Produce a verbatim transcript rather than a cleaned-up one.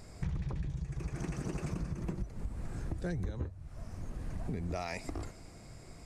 Dang gummit. I'm gonna die.